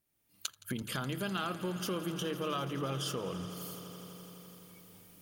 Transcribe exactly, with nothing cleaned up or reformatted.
Fi'n canu fy nar bob tro fi'n treifo lawr i weld Siôn.